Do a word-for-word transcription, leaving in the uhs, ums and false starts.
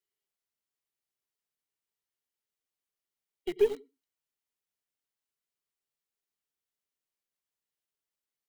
¿Y tú?